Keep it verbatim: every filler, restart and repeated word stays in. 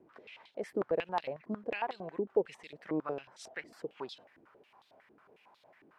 e sto per andare a incontrare un gruppo che si ritrova spesso qui.